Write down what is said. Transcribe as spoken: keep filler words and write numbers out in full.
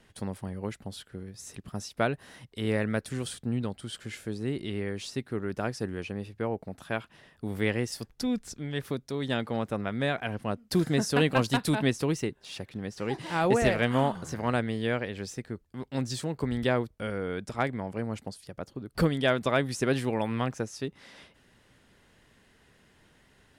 ton enfant est heureux, je pense que c'est le principal. Et elle m'a toujours soutenu dans tout ce que je faisais. Et euh, je sais que le dark, ça lui a jamais fait peur. Au contraire, vous verrez sur toutes mes photos, il y a un commentaire de ma mère. Elle répond à toutes mes stories. Quand je dis toutes mes stories, c'est chacune de mes stories. Ah ouais. Et c'est vraiment, c'est vraiment la meilleure. Et je sais que on dit souvent coming out euh, drag, mais en vrai, moi, je pense qu'il n'y a pas trop de coming out drag. Vu que c'est pas du jour au lendemain que ça se fait.